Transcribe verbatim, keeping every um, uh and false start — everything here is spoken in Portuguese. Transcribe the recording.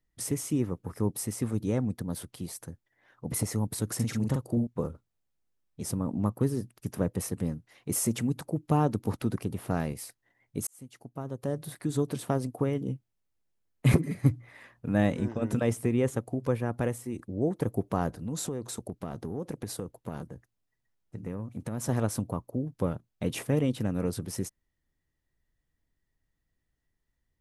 obsessiva, porque o obsessivo ele é muito masoquista. O obsessivo é uma pessoa que sente muita culpa. Isso é uma, uma coisa que tu vai percebendo. Ele se sente muito culpado por tudo que ele faz. Ele se sente culpado até dos que os outros fazem com ele. Né? Enquanto na Uhum. histeria essa culpa já aparece o outro é culpado. Não sou eu que sou culpado, outra pessoa é culpada. Entendeu? Então essa relação com a culpa é diferente na neurose obsessiva.